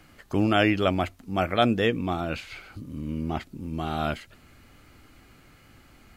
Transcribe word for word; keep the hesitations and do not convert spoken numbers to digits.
con una isla más, más grande, más, más, más